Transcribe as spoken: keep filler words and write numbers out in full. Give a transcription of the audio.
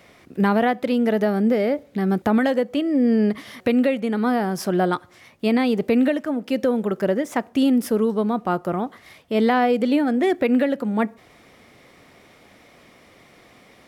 நவராத்திரிங்கிறத வந்து நம்ம தமிழகத்தின் பெண்கள் தினமாக சொல்லலாம். ஏன்னா இது பெண்களுக்கு முக்கியத்துவம் கொடுக்கறது, சக்தியின் சுரூபமாக பார்க்குறோம். எல்லா இதுலேயும் வந்து பெண்களுக்கு மட்